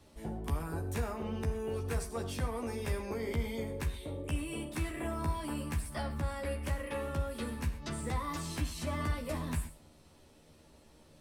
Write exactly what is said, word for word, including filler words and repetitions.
Потому-то сплоченные мы и герои вставали горою, защищая